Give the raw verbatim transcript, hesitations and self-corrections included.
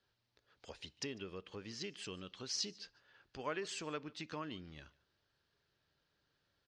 Profitez de votre visite sur notre site pour aller sur la boutique en ligne.